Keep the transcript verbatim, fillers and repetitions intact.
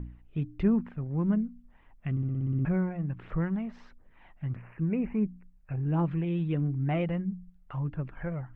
He took the woman and her in the furnace, and smithed a lovely young maiden out of her.